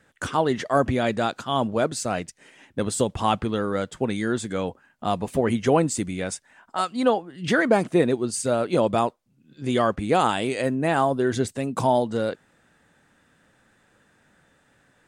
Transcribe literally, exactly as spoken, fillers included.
college R B I dot com website that was so popular uh, twenty years ago uh, before he joined C B S. Uh, you know, Jerry, back then it was, uh, you know, about the R P I, and now there's this thing called uh,